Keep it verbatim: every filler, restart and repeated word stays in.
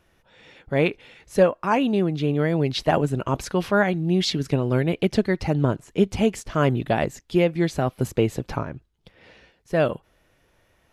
right? So I knew in January when she, that was an obstacle for her, I knew she was going to learn it. It took her ten months. It takes time, you guys. Give yourself the space of time. So